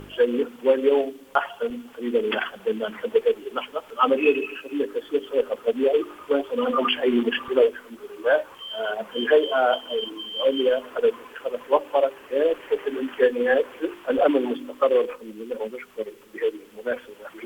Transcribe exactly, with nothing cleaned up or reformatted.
جيد، واليوم احسن تقريبا الى حد ما لحد هذه اللحظه. العمليه الاستشاريه تسير سيرها طبيعي، ما عندهمش اي مشكله والحمد لله. آه الهيئه العليا التي وفرت كافه الامكانيات، الامن مستقر والحمد لله، ونشكر بهذه المناسبه